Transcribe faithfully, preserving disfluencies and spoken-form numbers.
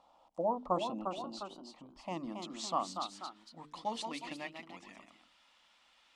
Four persons, companions or sons, were closely connected with him.